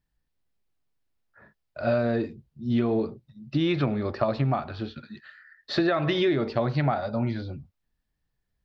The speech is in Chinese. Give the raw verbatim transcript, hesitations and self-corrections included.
呃，有第一种有条形码的是什么？世界上第一个有条形码的东西是什么？